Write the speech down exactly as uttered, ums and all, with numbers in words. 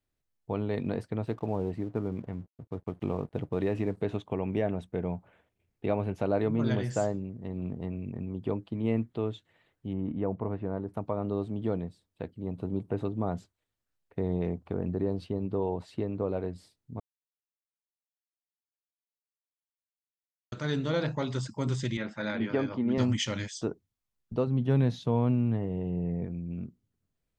Ponle, no, es que no sé cómo decírtelo, en, en- pues porque lo- te lo podría decir en pesos colombianos, pero digamos el salario mínimo está Dólares. en, en, en, en millón quinientos y, y a un profesional le están pagando dos millones, o sea, quinientos mil pesos más, que, que vendrían siendo cien dólares. Total en dólares, ¿cuánto, cuánto sería el salario de Millón dos, dos quinientos, millones? dos millones son, eh,